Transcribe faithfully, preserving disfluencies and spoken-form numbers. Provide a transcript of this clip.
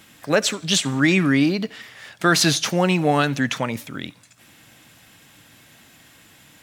Let's just reread verses twenty-one through twenty-three.